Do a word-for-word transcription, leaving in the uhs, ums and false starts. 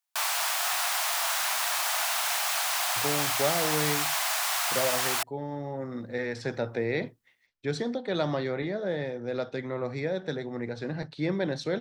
Con Huawei, trabajé con eh, Z T E. Yo siento que la mayoría de, de la tecnología de telecomunicaciones aquí en Venezuela